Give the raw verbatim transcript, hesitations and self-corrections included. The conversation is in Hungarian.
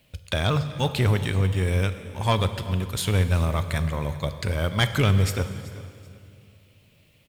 Oké, okay, hogy, hogy hallgattuk mondjuk a szüleiddel a rock and rollokat, megkülönböztet